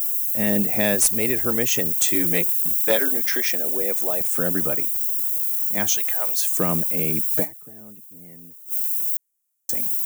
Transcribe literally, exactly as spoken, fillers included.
and has made it her mission to make better nutrition a way of life for everybody. Ashley comes from a background in